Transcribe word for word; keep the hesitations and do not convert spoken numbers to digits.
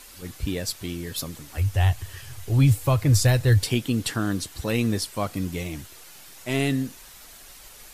like P S P or something like that. We fucking sat there taking turns playing this fucking game. And